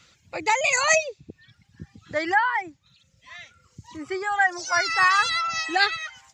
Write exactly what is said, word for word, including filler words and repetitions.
Pag dali, oy! Dayloy! Sinsiyo rin mong kwarta. La!